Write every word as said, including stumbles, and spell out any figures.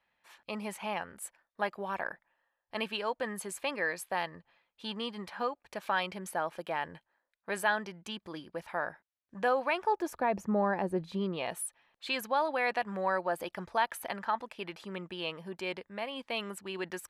in his hands, like water, and if he opens his fingers, then he needn't hope to find himself again, resounded deeply with her. Though Rankle describes Moore as a genius, she is well aware that Moore was a complex and complicated human being who did many things we would describe